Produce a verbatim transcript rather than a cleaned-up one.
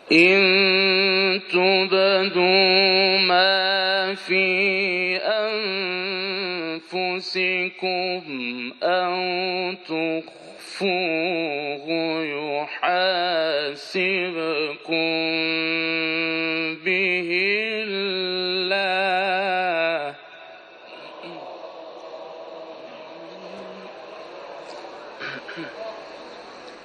إن تبدوا ما في أنفسكم أو تخفوه يحاسبكم به الله